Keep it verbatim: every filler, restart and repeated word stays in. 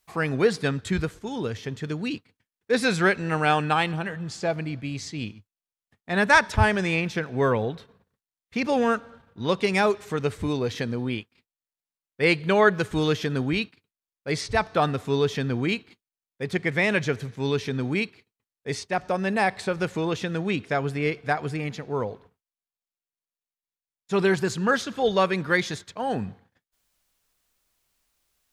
offering wisdom to the foolish and to the weak. This is written around nine hundred seventy B C. And at that time in the ancient world, people weren't looking out for the foolish and the weak. They ignored the foolish and the weak. They stepped on the foolish and the weak. They took advantage of the foolish and the weak. They stepped on the necks of the foolish and the weak. That was the, that was the ancient world. So there's this merciful, loving, gracious tone